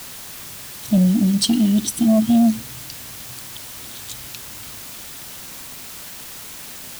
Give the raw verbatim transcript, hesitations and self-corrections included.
I might want to add some of him.